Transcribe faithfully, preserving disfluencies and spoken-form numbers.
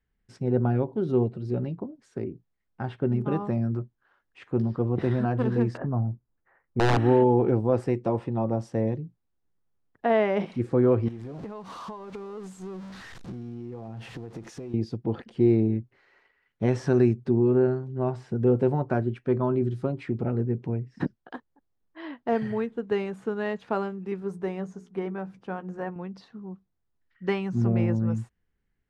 Assim, ele é maior que os outros e eu nem comecei. Acho que eu nem Nó. pretendo. Acho que eu nunca vou terminar de ler isso, não. Eu vou, eu vou aceitar o final da série, É, que foi horrível, que horroroso. e eu acho que vai ter que ser isso, porque essa leitura, nossa, deu até vontade de pegar um livro infantil para ler depois. É muito denso, né? Te falando de livros densos, Game of Thrones é muito denso mesmo, Muito. assim.